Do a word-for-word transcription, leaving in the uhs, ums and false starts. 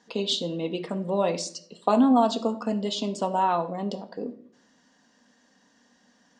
Application may become voiced if phonological conditions allow rendaku.